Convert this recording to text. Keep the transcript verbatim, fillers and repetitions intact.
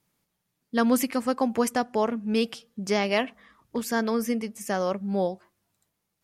La música fue compuesta por Mick Jagger usando un sintetizador Moog.